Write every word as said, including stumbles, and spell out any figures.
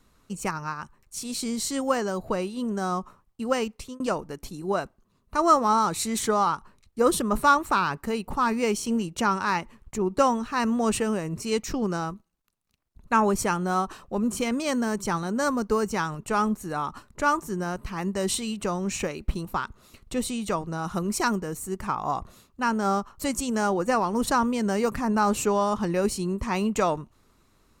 讲啊，其实是为了回应呢一位听友的提问。他问王老师说啊，有什么方法可以跨越心理障碍，主动和陌生人接触呢？那我想呢，我们前面呢讲了那么多讲庄子啊，庄子呢谈的是一种水平法，就是一种呢横向的思考哦。那呢最近呢我在网络上面呢又看到说很流行谈一种